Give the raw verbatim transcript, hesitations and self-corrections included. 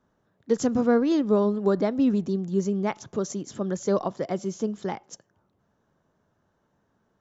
the temporary loan will then be redeemed using net proceeds from the sale of the existing flat